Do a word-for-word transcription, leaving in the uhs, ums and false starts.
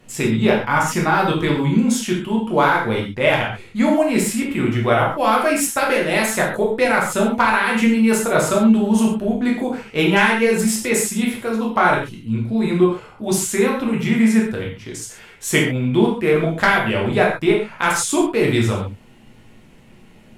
seria assinado pelo Instituto Água e Terra e o município de Guarapuava estabelece a cooperação para a administração do uso público em áreas específicas do parque, incluindo o centro de visitantes. Segundo o termo, cabe ao I A T a supervisão